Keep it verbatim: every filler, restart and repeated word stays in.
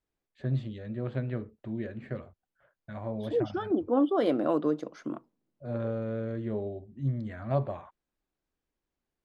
申请研究生就读研去了。然后我想，所以说你工作也没有多久是吗？呃，有一年了吧。